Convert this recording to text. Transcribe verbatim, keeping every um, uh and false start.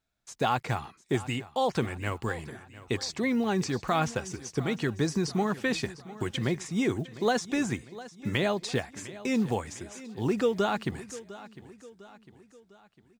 dot com is the ultimate no-brainer. It streamlines your processes to make your business more efficient, which makes you less busy. Mail checks, invoices, legal documents.